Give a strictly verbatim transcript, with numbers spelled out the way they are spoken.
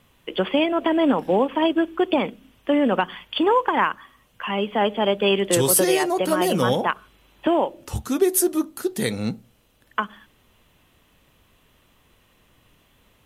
女性のための防災ブック展というのが昨日から開催されているということでやってまいりました。そう特別ブック展、あ